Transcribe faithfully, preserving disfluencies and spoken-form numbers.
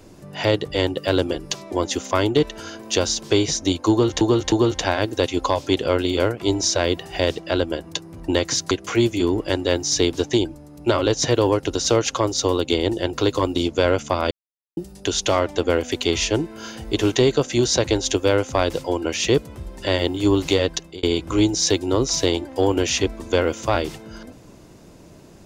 head and element. Once you find it, just paste the Google Google Google tag that you copied earlier inside head element. Next, click preview and then save the theme. Now let's head over to the Search Console again and click on the verify to start the verification. It will take a few seconds to verify the ownership, and you will get a green signal saying ownership verified.